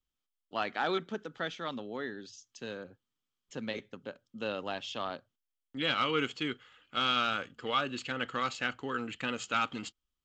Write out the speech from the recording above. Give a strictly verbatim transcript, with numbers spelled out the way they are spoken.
Like, I would put the pressure on the Warriors to to make the the last shot. Yeah, I would have too. Uh, Kawhi just kind of crossed half court and just kind of stopped and